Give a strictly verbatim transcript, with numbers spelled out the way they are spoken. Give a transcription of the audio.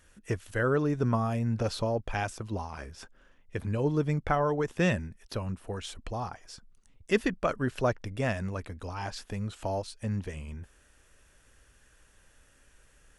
If verily the mind thus all passive lies, if no living power within its own force supplies, if it but reflect again like a glass things false and vain,